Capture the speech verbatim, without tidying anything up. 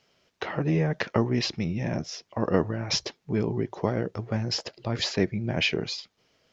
Cardiac arrhythmias or arrest will require advanced life-saving measures.